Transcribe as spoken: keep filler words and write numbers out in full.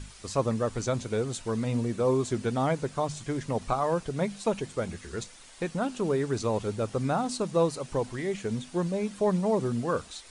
The Southern representatives were mainly those who denied the constitutional power to make such expenditures. It naturally resulted that the mass of those appropriations were made for Northern works.